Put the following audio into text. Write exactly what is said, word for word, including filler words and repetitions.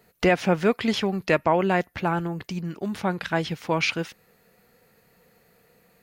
Der Verwirklichung der Bauleitplanung dienen umfangreiche Vorschriften